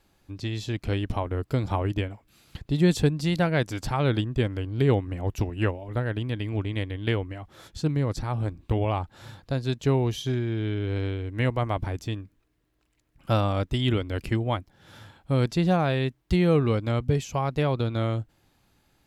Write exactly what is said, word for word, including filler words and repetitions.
成绩是可以跑得更好一点哦。的确，成绩大概只差了 零点零六秒左右、哦，大概 零点零五、零点零六秒是没有差很多啦，但是就是没有办法排进呃第一轮的 Q 一。呃，接下来第二轮呢被刷掉的呢，